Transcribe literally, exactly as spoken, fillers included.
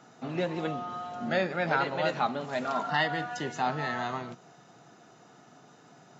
เรื่องที่มันไม่ไม่ถามไม่ได้ถามเรื่องภายนอกใครไปจีบสาวที่ไหนมาบ้าง